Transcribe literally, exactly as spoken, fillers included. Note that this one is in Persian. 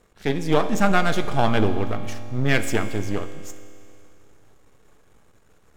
خیلی زیاد نیستن در نشه کامل آوردمشون. مرسی هم که زیاد نیست.